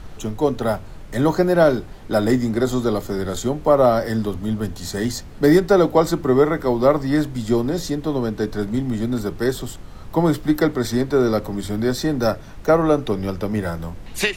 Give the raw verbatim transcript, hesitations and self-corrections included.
En contra, en lo general, la Ley de Ingresos de la Federación para el dos mil veintiséis, mediante la cual se prevé recaudar diez billones ciento noventa y tres mil millones de pesos, como explica el presidente de la Comisión de Hacienda, Carlos Antonio Altamirano. Sí.